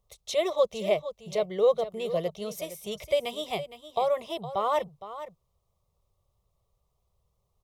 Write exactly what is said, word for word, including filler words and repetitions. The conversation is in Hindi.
चिढ़ होती है जब लोग अपनी गलतियों से सीखते नहीं हैं और उन्हें बार बार